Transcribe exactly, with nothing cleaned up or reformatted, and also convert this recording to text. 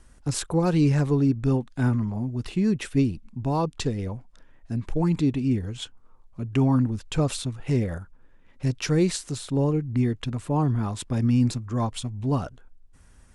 A squatty, heavily built animal with huge feet, bobbed tail, and pointed ears, adorned with tufts of hair, had traced the slaughtered deer to the farmhouse by means of drops of blood.